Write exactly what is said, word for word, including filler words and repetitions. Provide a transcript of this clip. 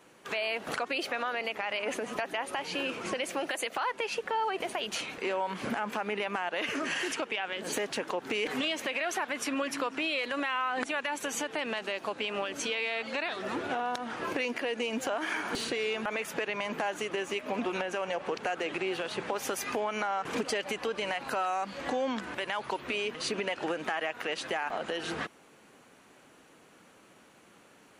Pe copii și pe mamele care sunt în situația asta și să le spun că se poate și că uite-s aici. Eu am familie mare. Câți copii aveți? zece copii. Nu este greu să aveți mulți copii? Lumea în ziua de astăzi se teme de copii mulți. E greu, nu? Uh, prin credință și am experimentat zi de zi cum Dumnezeu ne-a purtat de grijă și pot să spun uh, cu certitudine că cum veneau copii și binecuvântarea creștea. Deci